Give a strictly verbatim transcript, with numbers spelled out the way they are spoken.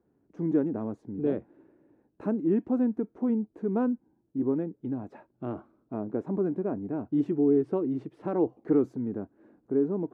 중재안이 나왔습니다. 네. 단 일 퍼센트 포인트만 이번엔 인하하자. 아, 아 그러니까 삼 퍼센트가 아니라 이십오에서 이십사로. 그렇습니다. 그래서 뭐